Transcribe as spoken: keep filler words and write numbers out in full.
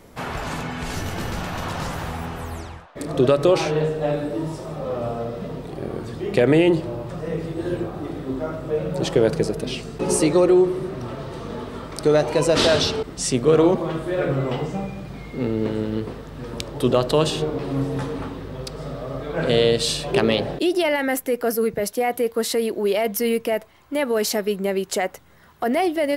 Tudatos, kemény és következetes. Szigorú, következetes, szigorú, mm, tudatos és kemény. Így jellemezték az Újpest játékosai új edzőjüket, Nebojsa Vignjevicset. A negyvenöt